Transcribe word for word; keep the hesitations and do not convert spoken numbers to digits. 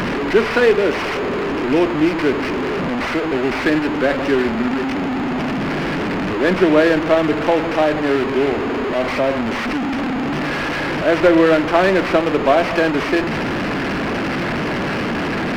Just say this, the Lord needs it, and will send it back to you immediately. They went away and found the colt tied near a door outside in the street. As they were untying it, some of the bystanders said,